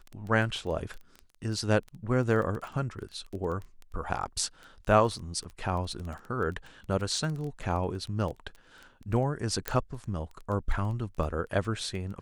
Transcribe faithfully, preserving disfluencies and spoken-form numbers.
ranch life is that where there are hundreds or perhaps thousands of cows in a herd, not a single cow is milked, nor is a cup of milk or a pound of butter ever seen